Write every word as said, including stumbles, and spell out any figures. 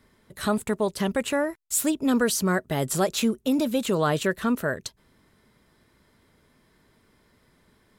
Comfortable temperature? Sleep Number Smart Beds let you individualize your comfort.